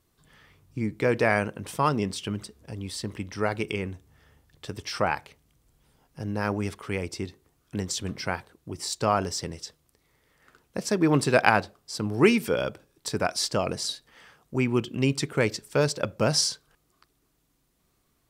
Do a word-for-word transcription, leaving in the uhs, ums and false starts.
You go down and find the instrument and you simply drag it in to the track. And now we have created an instrument track with stylus in it. Let's say we wanted to add some reverb to that stylus. We would need to create first a bus.